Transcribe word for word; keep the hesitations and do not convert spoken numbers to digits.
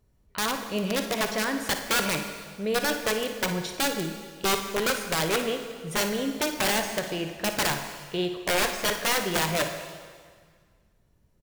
आप इन्हें पहचान सकते हैं। मेरे करीब पहुंचते ही एक पुलिस वाले ने जमीन पे पड़ा सफेद कपड़ा एक और सरका दिया है।